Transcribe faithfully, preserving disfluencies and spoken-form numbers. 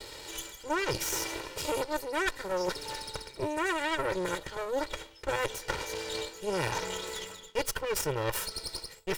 Nice. It was not cold. Not hour not cold, but yeah, it's close enough. If